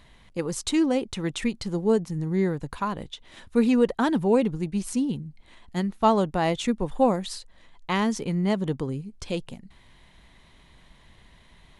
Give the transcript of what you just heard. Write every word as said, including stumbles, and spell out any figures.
It was too late to retreat to the woods in the rear of the cottage, for he would unavoidably be seen, and, followed by a troop of horse, as inevitably taken.